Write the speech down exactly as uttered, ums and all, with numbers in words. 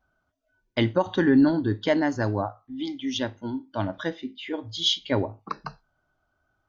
Elle porte le nom de Kanazawa, ville du Japon dans la préfecture d'Ishikawa.